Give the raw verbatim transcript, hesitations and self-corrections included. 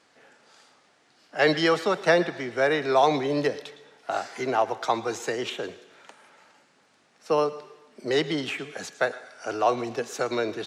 And we also tend to be very long-winded uh, in our conversation. So maybe you should expect a long-winded sermon this